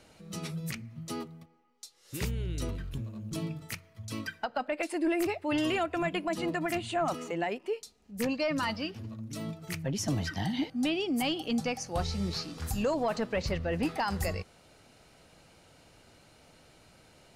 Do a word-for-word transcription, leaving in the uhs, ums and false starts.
अब कपड़े कैसे धुलेंगे? फुल्ली ऑटोमेटिक मशीन तो बड़े शौक से लाई थी। धुल गए माँ जी। बड़ी समझदार है। मेरी नई इंटेक्स वॉशिंग मशीन लो वाटर प्रेशर पर भी काम करे।